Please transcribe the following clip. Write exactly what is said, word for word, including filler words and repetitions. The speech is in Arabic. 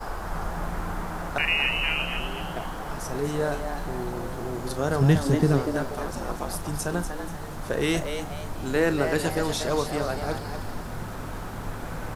عسلية وصغيرة ونخسة كده وعندها بتاع مثلا أربعة وستين سنة، فإيه اللي هي النغاشة فيها والشقاوة فيها،